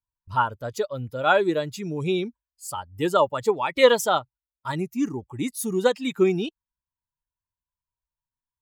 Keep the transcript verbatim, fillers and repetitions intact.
भारताच्या अंतराळवीरांची मोहीम साद्य जावपाचे वाटेर आसा आनी ती रोखडीच सुरू जातली खंय न्ही.